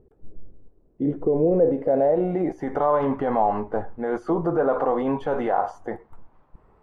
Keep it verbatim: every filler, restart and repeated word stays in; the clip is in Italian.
Il comune di Canelli si trova in Piemonte, nel sud della provincia di Asti.